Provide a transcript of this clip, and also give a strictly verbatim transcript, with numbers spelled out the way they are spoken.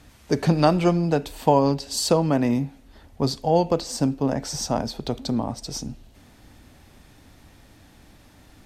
The conundrum that foiled so many was all but a simple exercise for Doctor Masterson.